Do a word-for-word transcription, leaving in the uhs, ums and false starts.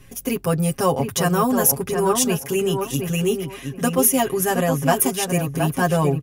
tri podnetov občanov na skupinu očných kliník i kliník doposiaľ uzavrel dvadsaťštyri prípadov.